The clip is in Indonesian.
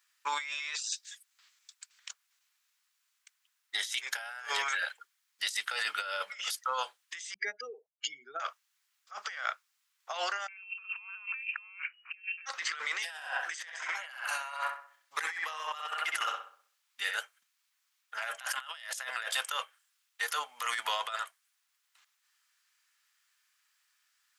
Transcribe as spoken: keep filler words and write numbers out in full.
Louis, Jessica gitu. juga Jessica juga bagus tuh. Jessica tuh gila, apa ya, aura di film ini ya, di sini uh, berwibawa banget gitu loh dia tuh. Nggak tahu kenapa ya, saya ngeliatnya tuh dia tuh berwibawa banget.